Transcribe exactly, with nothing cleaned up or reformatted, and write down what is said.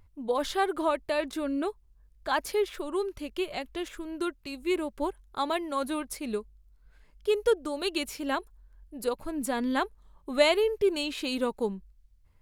বসার ঘরটার জন্য কাছের শোরুম থেকে একটা সুন্দর টিভির ওপর আমার নজর ছিল, কিন্তু দমে গেছিলাম যখন জানলাম ওয়ারেন্টি নেই সেইরকম।